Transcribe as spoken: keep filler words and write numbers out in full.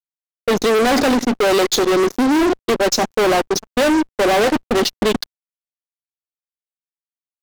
El tribunal calificó el hecho de homicidio y rechazó la acusación por haber prescrito.